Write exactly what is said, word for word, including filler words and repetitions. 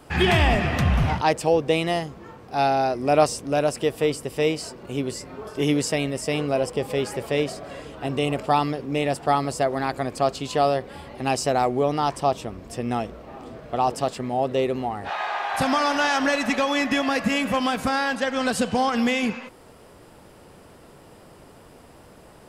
Yeah. I told Dana, uh, let us let us get face to face. He was he was saying the same. Let us get face to face. And Dana prom made us promise that we're not going to touch each other. And I said I will not touch him tonight, but I'll touch him all day tomorrow. Tomorrow night I'm ready to go in, do my thing for my fans, everyone that's supporting me.